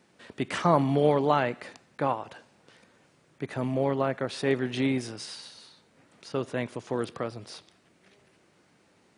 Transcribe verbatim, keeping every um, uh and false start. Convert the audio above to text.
become more like God, become more like our Savior Jesus. So thankful for His presence.